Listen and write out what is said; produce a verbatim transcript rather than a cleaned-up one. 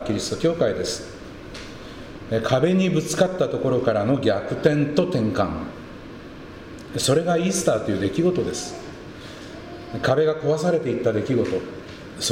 キリスト教会です。壁にぶつかったところからの逆転と転換、それがイースターという出来事です。壁が壊されていった出来事、